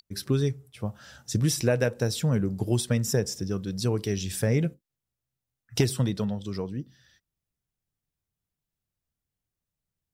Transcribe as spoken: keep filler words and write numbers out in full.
exploser, tu vois. C'est plus l'adaptation et le growth mindset, c'est-à-dire de dire, OK, j'ai fail, quelles sont les tendances d'aujourd'hui ?